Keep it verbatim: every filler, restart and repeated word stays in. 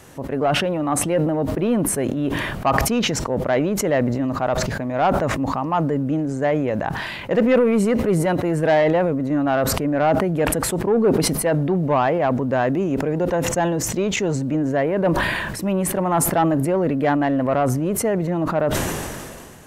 По приглашению наследного принца и фактического правителя Объединенных Арабских Эмиратов Мухаммада бин Заеда. Это первый визит президента Израиля в Объединенные Арабские Эмираты. Герцог с супругой посетят Дубай и Абу-Даби и проведут официальную встречу с бин Заедом, с министром иностранных дел и регионального развития Объединенных Арабских Эмиратов.